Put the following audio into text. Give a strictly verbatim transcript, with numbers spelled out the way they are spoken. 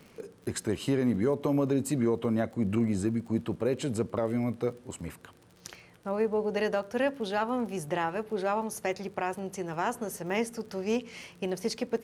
екстрахирани, било то мъдреци, било то някои други зъби, които пречат за правилната усмивка. Много ви благодаря, докторе. Пожелавам ви здраве, пожелавам светли празници на вас, на семейството ви и на всички пациенти.